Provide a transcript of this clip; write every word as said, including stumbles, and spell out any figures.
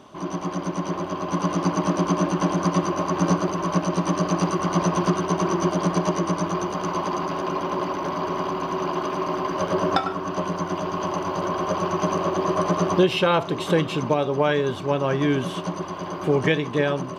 This shaft extension, by the way, is one I use for getting down